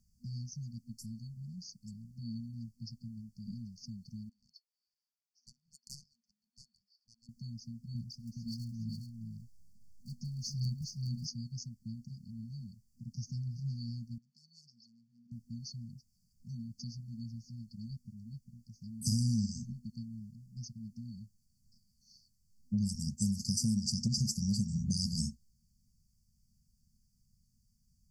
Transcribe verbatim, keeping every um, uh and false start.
es el de Pichel Dólares, vive básicamente en el centro del país. Siempre se refiere a la diversidad residencial que se encuentra en el área, porque estamos rodeados de montañas, de personas, y muchas empresas naturales, pero no porque estamos en un pequeño, básicamente valle. Bueno, nosotros estamos en un valle.